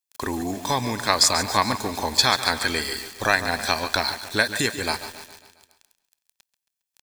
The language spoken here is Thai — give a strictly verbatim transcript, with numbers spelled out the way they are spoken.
กรูข้อมูลข่าวสารความมั่นคงของชาติทางทะเลรายงานข่าวอากาศและเทียบเวลา